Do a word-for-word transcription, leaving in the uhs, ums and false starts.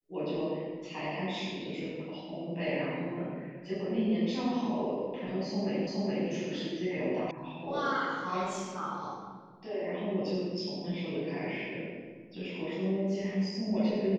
我就才开始就是搞烘焙。然后呢，结果那年正好我朋友送了送了一个厨师机给我，然后哇，好巧哦。对，然后我就从那时候就开始，就是我说既然送我这个